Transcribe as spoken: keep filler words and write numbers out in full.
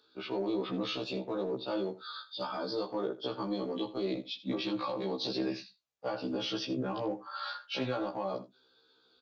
比如说我有什么事情，或者我家有小孩子，或者这方面我都会优先考虑我自己的家庭的事情。然后剩下的话，